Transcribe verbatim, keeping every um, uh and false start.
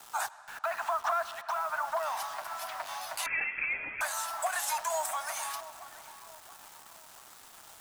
What is you doing for me?